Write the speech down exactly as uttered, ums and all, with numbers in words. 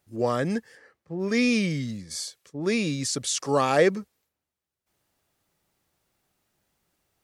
One, please, please subscribe